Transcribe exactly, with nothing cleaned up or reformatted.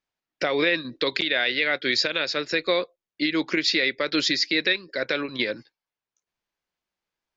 Dauden tokira ailegatu izana azaltzeko, hiru krisi aipatu zizkieten Katalunian.